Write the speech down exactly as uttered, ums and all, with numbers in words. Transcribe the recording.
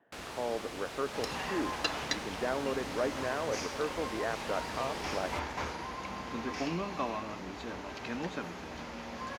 called Rehearsal two. You can download it right now at rehearsal the app dot com slash 근데 공명가왕은 이제 막 개노잼이죠.